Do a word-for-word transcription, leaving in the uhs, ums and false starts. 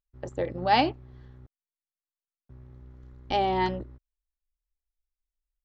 a certain way. And